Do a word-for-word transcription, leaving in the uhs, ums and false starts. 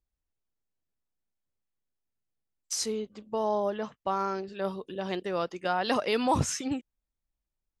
Sí, tipo los punks, los, la gente gótica, los emos, sí.